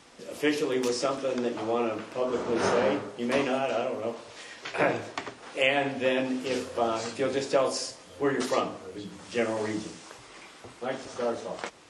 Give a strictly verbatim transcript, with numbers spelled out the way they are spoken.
officially with something that you want to publicly say. You may not, I don't know. And then if, uh, if you'll just tell us where you're from, the general region. Mike, start us off.